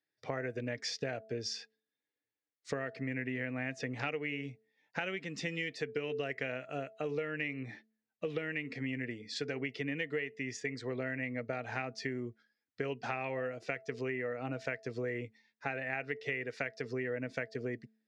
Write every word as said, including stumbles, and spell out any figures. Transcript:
part of the next step is for our community here in Lansing. How do we how do we continue to build like a, a, a learning a learning community so that we can integrate these things we're learning about how to build power effectively or ineffectively, how to advocate effectively or ineffectively?